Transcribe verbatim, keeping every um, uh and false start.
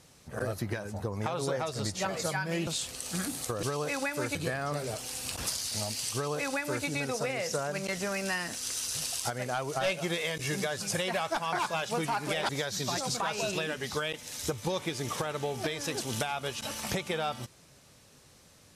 Or if you got it going the how's other the, way, how's it's going to be mm-hmm. Grill it, Wait, when would you down, um, grill it. Wait, when would you do the whiz when you're doing that? I mean, I, I, Thank you to Andrew, guys. Today dot com slash food. You can get, if you guys can just discuss this later, it'd be great. The book is incredible. Basics with Babish. Pick it up.